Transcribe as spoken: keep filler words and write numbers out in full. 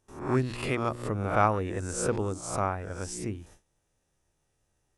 Wind came up from the valley in the sibilant sigh of a sea.